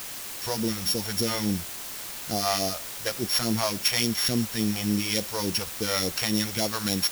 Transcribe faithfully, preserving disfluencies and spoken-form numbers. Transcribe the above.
problems of its own uh, that would somehow change something in the approach of the Kenyan government